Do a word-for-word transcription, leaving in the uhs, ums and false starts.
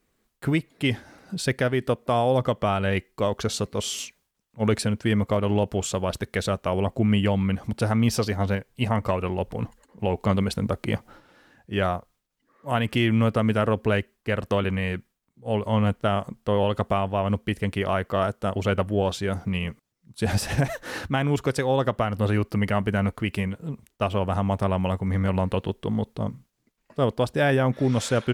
Quick, se kävi tota, olkapääleikkauksessa tuossa, oliko se nyt viime kauden lopussa vai sitten kesätauolla kummin jommin, mutta sehän missasi ihan sen ihan kauden lopun loukkaantumisten takia. Ja ainakin noita, mitä Rob Blake kertoili, niin on, että toi olkapää on vaivannut pitkänkin aikaa, että useita vuosia, niin se, se, mä en usko, että se olkapää nyt on se juttu, mikä on pitänyt Quickin tasoa vähän matalammalla kuin mihin me ollaan totuttu, mutta toivottavasti äijä on kunnossa ja